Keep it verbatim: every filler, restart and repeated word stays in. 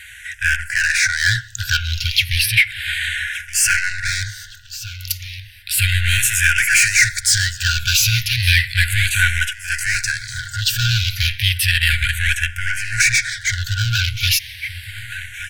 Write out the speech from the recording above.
elnökeresője, nem mondhatjuk ezt is. Számomra, számomra, számomra ez az érdekes, hogy sok céggel beszéltem, meg, meg volt olyan, hogy hát volt egy könyvfel, amikor egy pizzéria, vagy volt egy boltozós is, és amikor ő elvesz, és amikor ő elvesz,